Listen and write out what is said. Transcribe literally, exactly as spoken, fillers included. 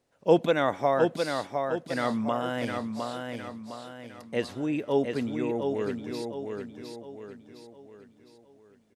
Open our hearts, open our heart, open and our, our mind, and our mind, our mind, as we open as we your open word, your word.